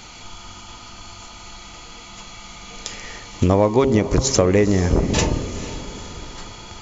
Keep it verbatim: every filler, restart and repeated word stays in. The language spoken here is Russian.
новогоднее представление